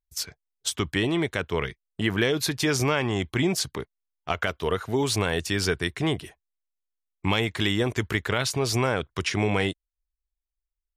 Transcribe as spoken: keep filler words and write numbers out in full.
ступенями которой являются те знания и принципы, о которых вы узнаете из этой книги. Мои клиенты прекрасно знают, почему мои